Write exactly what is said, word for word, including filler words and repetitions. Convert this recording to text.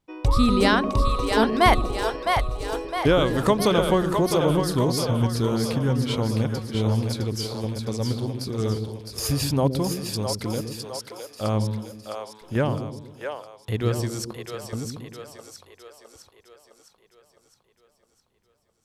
Kilian, Kilian und Matt. Ja, willkommen zu einer Folge Kurz aber nutzlos mit äh, Kilian, Mischa und Matt. Wir haben uns wieder zusammen versammelt und äh, süßen Auto, so ein Skelett. Ähm, ja. Ey, du hast dieses...